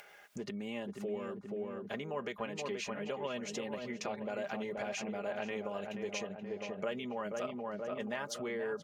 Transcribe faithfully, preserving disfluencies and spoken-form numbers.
the demand, the demand for, for, I need more Bitcoin I education. More Bitcoin I don't really understand. I, I hear you talking about it. I know you're passionate about it. I know you have a lot of conviction, conviction but I need more info. I need more info. And that's where